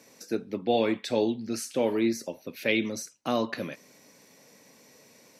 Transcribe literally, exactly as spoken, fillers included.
that the boy told the stories of the famous alchemist.